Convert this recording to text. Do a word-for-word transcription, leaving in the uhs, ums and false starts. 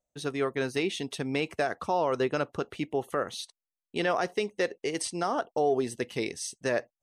of the organization to make that call? Or are they going to put people first? You know, I think that it's not always the case that